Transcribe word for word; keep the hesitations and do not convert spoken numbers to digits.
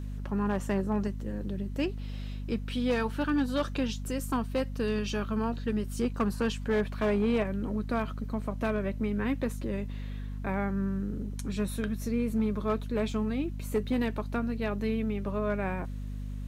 pendant la saison de, de l'été. Et puis, euh, au fur et à mesure que je tisse, en fait, euh, je remonte le métier. Comme ça, je peux travailler à une hauteur confortable avec mes mains parce que euh, je surutilise mes bras toute la journée. Puis, c'est bien important de garder mes bras à la,